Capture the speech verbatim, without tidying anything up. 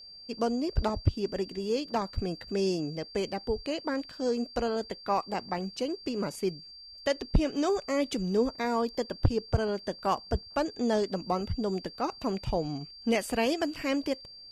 ពីបុណ្យនេះផ្ដល់ភាពរីករាយដល់ក្មេងៗនៅពេលដែលពួកគេបានឃើញព្រិលទឹកកកដែលបាញ់ចេញពីម៉ាស៊ីនទិដ្ឋភាពនោះអាចជំនួសឲ្យទិដ្ឋភាពព្រិលទឹកកកពិតៗនៅតំបន់ភ្នំទឹកកកធំៗអ្នកស្រីបន្ថែមទៀត